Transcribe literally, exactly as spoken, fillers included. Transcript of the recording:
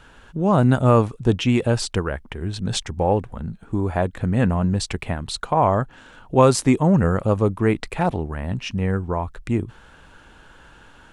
One of the G S directors, Mister Baldwin, who had come in on Mister Camp's car, was the owner of a great cattle ranch near Rock Butte.